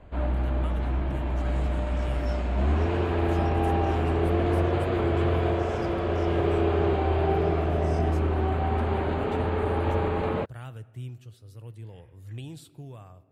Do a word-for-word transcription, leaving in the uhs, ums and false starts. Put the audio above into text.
Práve tým, čo sa zrodilo v Minsku a